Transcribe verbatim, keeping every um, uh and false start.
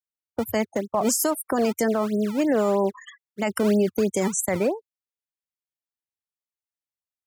en fait. Bon, sauf qu'on était dans une ville où la communauté était installée.